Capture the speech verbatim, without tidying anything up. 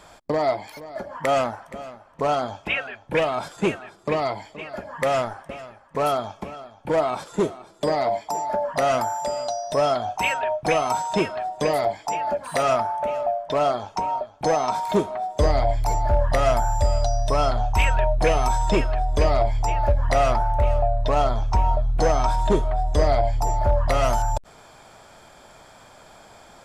Bruh, bruh, bruh, bruh, bruh, bruh, bruh, bruh, bruh, bruh, bruh, bruh, bruh, bruh, bruh, bruh, bruh, bruh, bruh, bruh, bruh, bruh, bruh, bruh.